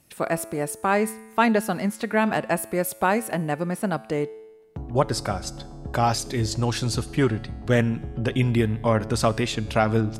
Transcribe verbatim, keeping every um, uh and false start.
For S B S Spice, find us on Instagram at S B S Spice and never miss an update. What is caste? Caste is notions of purity. When the Indian or the South Asian travels